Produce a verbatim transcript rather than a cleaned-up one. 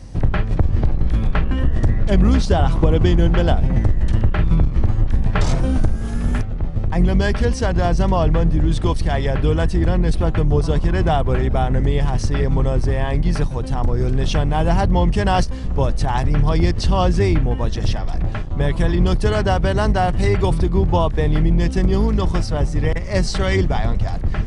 امروز در اخبار بین الملل، انگلا مرکل صدر اعظم آلمان دیروز گفت که اگر دولت ایران نسبت به مذاکره درباره برنامه هسته‌ای منازعه انگیز خود تمایل نشان ندهد، ممکن است با تحریم‌های تازه‌ای مواجه شود. مرکل این نکته را در برلین در پی گفتگو با بنیامین نتانیاهو نخست وزیر اسرائیل بیان کرد.